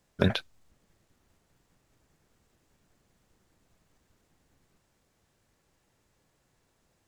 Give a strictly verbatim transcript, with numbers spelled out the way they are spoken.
fait.